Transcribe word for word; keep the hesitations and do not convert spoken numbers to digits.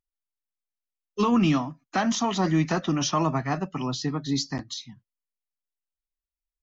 La Unió tan sols ha lluitat una sola vegada per la seva existència.